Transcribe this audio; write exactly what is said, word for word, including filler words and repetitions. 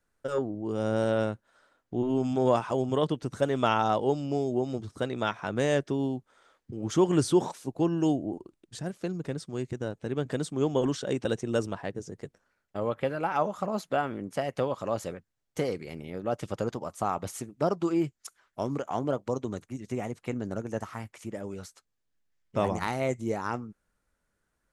و... وم- ومراته بتتخانق مع امه، وامه بتتخانق مع حماته، وشغل سخف كله و- مش عارف فيلم كان اسمه ايه كده، تقريبا كان اسمه يوم ملوش اي تلاتين لازمه، حاجه زي كده. هو كده، لا هو خلاص بقى من ساعة، هو خلاص يا باشا تعب يعني، دلوقتي فترته بقت صعبة، بس برضه ايه، عمر عمرك برضه ما تجي بتيجي عليه في كلمة ان الراجل ده ضحك كتير قوي يا اسطى. يعني طبعا. عادي يا عم.